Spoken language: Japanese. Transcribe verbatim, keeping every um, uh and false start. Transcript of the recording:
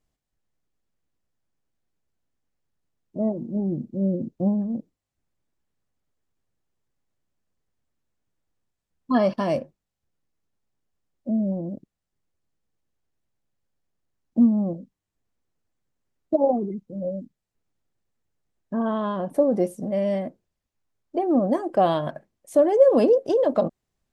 うん、うん、うん、うん。はい、はい。うん、うん。そうですね。ああ、そうですね。でもなんか、それでもいい、いいのかも